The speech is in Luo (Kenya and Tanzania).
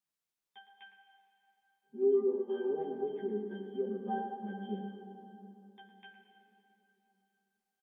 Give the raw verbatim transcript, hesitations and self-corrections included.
Yudo ang'wen mochung' achiel bang' machielo.